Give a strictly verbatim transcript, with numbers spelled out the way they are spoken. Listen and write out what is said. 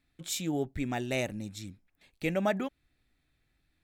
chiwo pi maler ne ji. Kendo maduong'